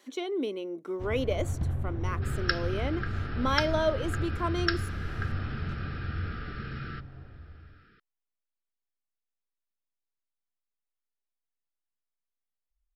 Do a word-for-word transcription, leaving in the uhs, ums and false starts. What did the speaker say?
meaning greatest, from Maximilian. Milo is becoming...